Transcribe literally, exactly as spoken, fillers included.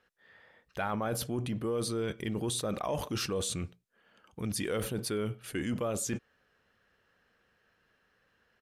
Damals wurde die Börse in Russland auch geschlossen und sie öffnete für über siebzig